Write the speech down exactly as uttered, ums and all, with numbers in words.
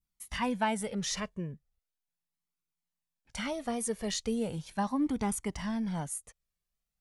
Teilweise im Schatten. Teilweise verstehe ich, warum du das getan hast.